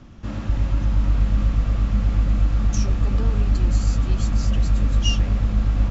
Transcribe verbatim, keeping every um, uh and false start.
джой когда у лидии есть срастется шея